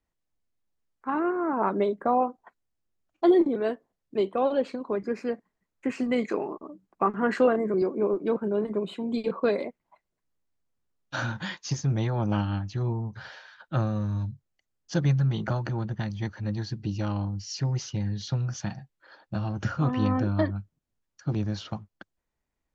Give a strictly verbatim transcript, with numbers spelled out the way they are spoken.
啊，美高，啊，那你们美高的生活就是就是那种网上说的那种有有有很多那种兄弟会。其实没有啦，就嗯、这边的美高给我的感觉可能就是比较休闲松散，然后特别啊，那的特别的爽。